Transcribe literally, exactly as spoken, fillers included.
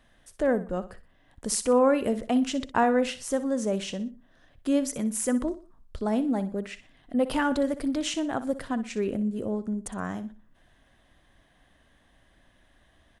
third book, The Story of Ancient Irish Civilization, gives in simple, plain language an account of the condition of the country in the olden time.